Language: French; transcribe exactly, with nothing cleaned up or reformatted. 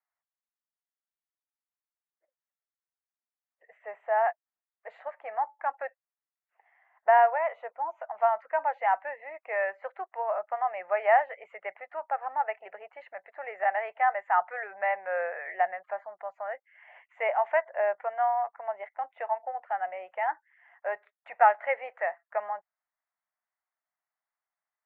C'est ça. Je trouve qu'il manque un peu. Bah ouais, je pense. Enfin, en tout cas, moi, j'ai un peu vu que, surtout pour, euh, pendant mes voyages, et c'était plutôt pas vraiment avec les British, mais plutôt les Américains, mais c'est un peu le même, euh, la même façon de penser. C'est en fait euh, pendant, comment dire, quand tu rencontres un Américain, euh, tu tu parles très vite. Comment